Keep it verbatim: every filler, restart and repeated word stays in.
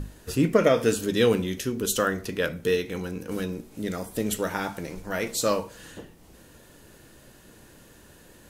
He put out this video when YouTube was starting to get big and when, when you know, things were happening, right? So